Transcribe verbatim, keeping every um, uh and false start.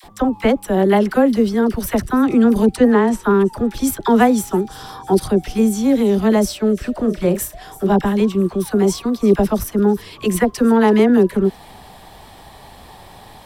tempête, l'alcool devient pour certains une ombre tenace, un complice envahissant. Entre plaisir et relations plus complexes, on va parler d'une consommation qui n'est pas forcément exactement la même que l'on